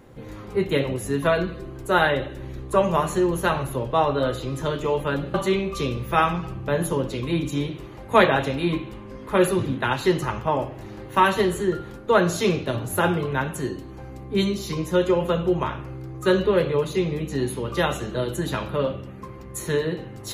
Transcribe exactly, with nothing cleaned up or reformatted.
一点五十分，在中华事路上所报的行车纠纷，经警方本所警力及快打警力快速抵达现场后，发现是段姓等三名男子因行车纠纷不满，针对刘姓女子所驾驶的自小客持